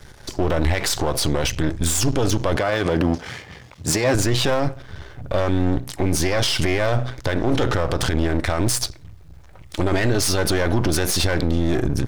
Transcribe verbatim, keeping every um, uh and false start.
oder ein Hack Squat zum Beispiel. Super, super geil, weil du sehr sicher ähm, und sehr schwer deinen Unterkörper trainieren kannst. Und am Ende ist es halt so, ja gut, du setzt dich halt in die